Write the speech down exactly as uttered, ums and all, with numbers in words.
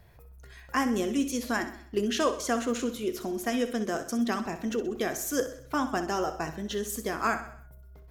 按年率计算，零售销售数据从三月份的增长 百分之五点四 放缓到了 百分之四点二。